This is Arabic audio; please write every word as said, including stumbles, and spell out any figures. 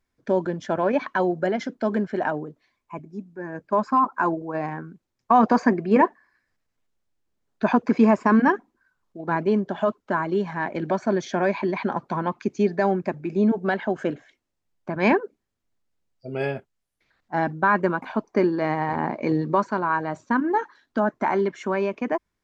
طاجن شرايح، او بلاش الطاجن في الاول. هتجيب طاسه او اه طاسه كبيره، تحط فيها سمنه، وبعدين تحط عليها البصل الشرايح اللي احنا قطعناه كتير ده ومتبلينه بملح وفلفل. تمام. تمام. آه بعد ما تحط ال- البصل على السمنه، تقعد تقلب شويه كده